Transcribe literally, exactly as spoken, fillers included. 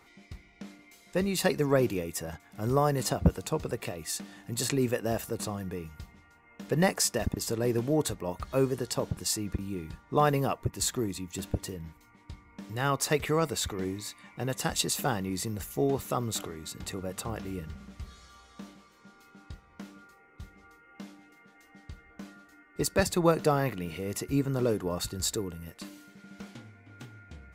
Then you take the radiator and line it up at the top of the case and just leave it there for the time being. The next step is to lay the water block over the top of the C P U, lining up with the screws you've just put in. Now take your other screws and attach this fan using the four thumb screws until they're tightly in. It's best to work diagonally here to even the load whilst installing it.